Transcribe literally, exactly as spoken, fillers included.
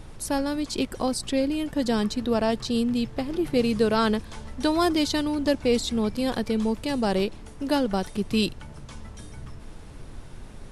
ਸਾਲਾਂ ਵਿੱਚ ਇੱਕ ਆਸਟ੍ਰੇਲੀਅਨ ਖਜ਼ਾਨਚੀ ਦੁਆਰਾ ਚੀਨ ਦੀ ਪਹਿਲੀ ਫੇਰੀ ਦੌਰਾਨ ਦੋਵਾਂ ਦੇਸ਼ਾਂ ਨੂੰ ਦਰਪੇਸ਼ ਚੁਣੌਤੀਆਂ ਅਤੇ ਮੌਕਿਆਂ ਬਾਰੇ ਗੱਲਬਾਤ ਕੀਤੀ।